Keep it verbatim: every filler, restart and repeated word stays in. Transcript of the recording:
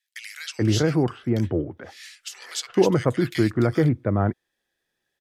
Eli resurssien puute. Suomessa pystyi kyllä kehittämään